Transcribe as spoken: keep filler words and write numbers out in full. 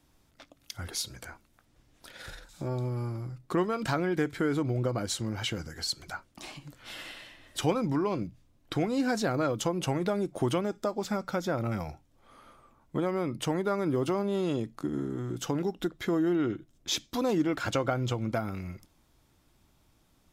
알겠습니다. 어, 그러면 당을 대표해서 뭔가 말씀을 하셔야 되겠습니다. 저는 물론 동의하지 않아요. 전 정의당이 고전했다고 생각하지 않아요. 왜냐하면 정의당은 여전히 그 전국 득표율 십분의 일을 가져간 정당이에요.